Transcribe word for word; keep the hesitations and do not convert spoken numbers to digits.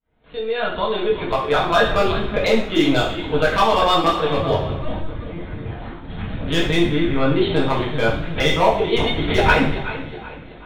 Ein bisschen mehr Sonne mitgebracht. Wir haben Weißbandschrift für Endgegner. Unser Kameramann macht euch mal vor. Hier sehen Sie, wie man nicht einen Hammer fährt. Ey, braucht ihr ewig, ich will eins.